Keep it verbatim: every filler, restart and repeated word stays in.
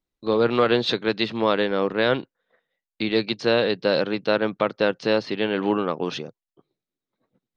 Gobernuaren sekretismoaren aurrean, irekitzea eta herritarren parte-hartzea ziren helburu nagusiak.